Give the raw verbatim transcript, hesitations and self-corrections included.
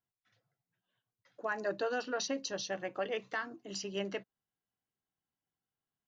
Cuando todos los hechos se recolectan, el siguiente